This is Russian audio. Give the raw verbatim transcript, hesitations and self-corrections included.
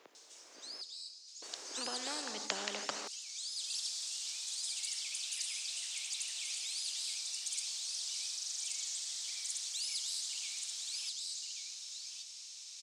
Банан Металлик.